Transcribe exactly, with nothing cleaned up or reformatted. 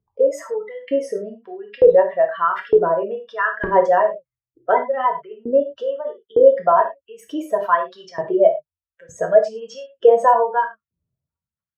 इस होटल के swimming pool के रख रखाव के बारे में क्या कहा जाए। पंद्रह दिन में केवल एक बार इसकी सफाई की जाती है, तो समझ लीजिए कैसा होगा।